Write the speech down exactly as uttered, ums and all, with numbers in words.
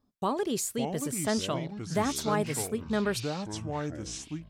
Quality sleep Quality is essential. Sleep is That's essential. why the Sleep Number That's why the Sleep